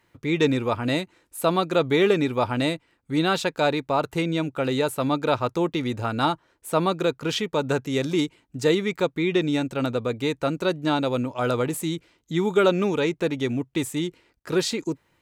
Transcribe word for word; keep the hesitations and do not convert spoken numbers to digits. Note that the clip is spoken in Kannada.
ಪೀಡೆ ನಿರ್ವಹಣೆ, ಸಮಗ್ರ ಬೇಳೆ ನಿರ್ವಹಣೆ, ವಿನಾಶಕಾರಿ ಪಾರ್ಥೇನಿಯಂ ಕಳೆಯ ಸಮಗ್ರ ಹತೋಟಿ ವಿಧಾನ, ಸಮಗ್ರ ಕೃಷಿ ಪದ್ಧತಿಯಲ್ಲಿ ಜೈವಿಕ ಪೀಡೆ ನಿಯಂತ್ರಣದ ಬಗ್ಗೆ ತಂತ್ರಜ್ಞಾನವನ್ನು ಅಳವಡಿಸಿ ಇವುಗಳನ್ನೂ ರೈತರಿಗೆ ಮುಟ್ಟಿಸಿ ಕೃಷಿ ಉತ್